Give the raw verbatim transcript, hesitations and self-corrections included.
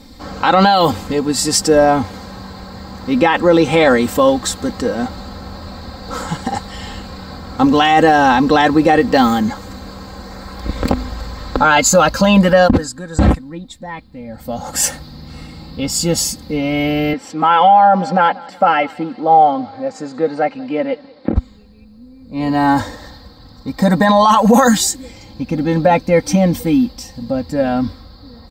I don't know. It was just, uh, it got really hairy, folks, but uh, I'm glad, uh, I'm glad we got it done. All right, so I cleaned it up as good as I could reach back there, folks. It's just, it's, my arm's not five feet long. That's as good as I could get it. And uh, it could have been a lot worse. It could have been back there ten feet, but um,